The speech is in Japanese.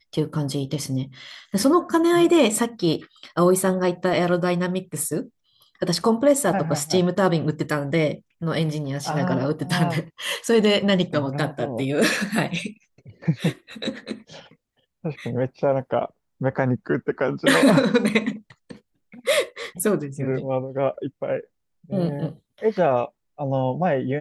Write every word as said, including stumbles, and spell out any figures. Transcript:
っていう感じですね。でその兼ね合いで、さっき葵さんが言ったエアロダイナミックス、私コンプレッサーとかスチームタービン打ってたんで、のエンジニアしながら打ってたんで、それで何か分かったっていう。はい。確かにめっちゃなんかメカニックって感じのね、そうですよね。ワードがいっぱい。うんうん、え、じゃあ、あの、前、ユ